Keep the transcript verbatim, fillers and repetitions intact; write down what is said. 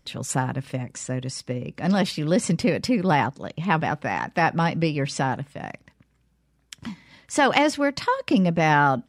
side effects, so to speak, unless you listen to it too loudly. How about that? That might be your side effect. So as we're talking about